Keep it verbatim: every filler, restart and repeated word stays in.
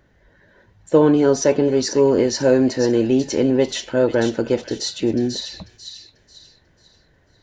Thornhill Secondary School is home to an elite enriched program for gifted students.